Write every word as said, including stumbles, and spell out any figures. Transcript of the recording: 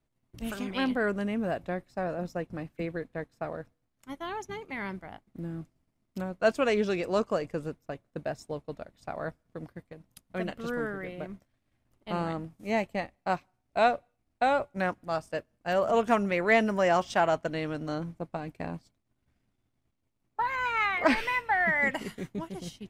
I can't me. remember the name of that dark sour. That was like my favorite dark sour. I thought it was Nightmare on Brett. No. No, that's what I usually get locally because it's like the best local dark sour from Crooked. I mean, the not brewery. just from Crooked, but anyway. um, yeah, I can't. Uh, oh, oh, no, lost it. It'll, it'll come to me randomly. I'll shout out the name in the the podcast. Ah, remembered. What is she